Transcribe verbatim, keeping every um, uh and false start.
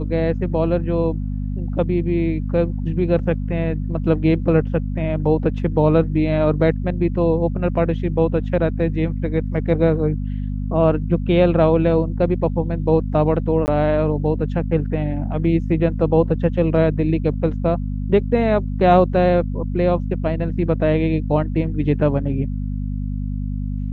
गए, ऐसे बॉलर जो कभी भी कब कुछ भी कर सकते हैं, मतलब गेम पलट सकते हैं। बहुत अच्छे बॉलर भी हैं और बैट्समैन भी, तो ओपनर पार्टनरशिप बहुत अच्छा रहता है जेम्स क्रिकेट का। और जो के एल राहुल है उनका भी परफॉर्मेंस बहुत ताबड़तोड़ रहा है और वो बहुत अच्छा खेलते हैं। अभी इस सीजन तो बहुत अच्छा चल रहा है दिल्ली कैपिटल्स का। देखते हैं अब क्या होता है, प्लेऑफ्स के फाइनल्स ही बताएगा कि कौन टीम विजेता बनेगी।